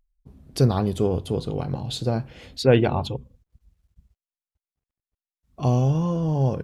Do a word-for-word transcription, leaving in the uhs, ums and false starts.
在哪里做做这个外贸？是在是在亚洲？哦，